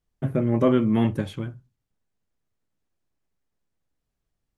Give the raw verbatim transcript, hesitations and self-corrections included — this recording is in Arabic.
فالموضوع بيبقى ممتع شوية.